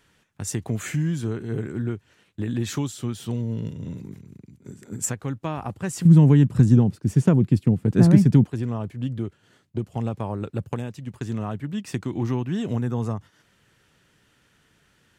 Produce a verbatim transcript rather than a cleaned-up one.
assez confuse. Euh, le, les, les choses se sont... ça colle pas. Après, si vous envoyez le président, parce que c'est ça votre question en fait, est-ce ah que oui. c'était au président de la République de, de prendre la parole ? La problématique du président de la République, c'est qu'aujourd'hui, on est dans un...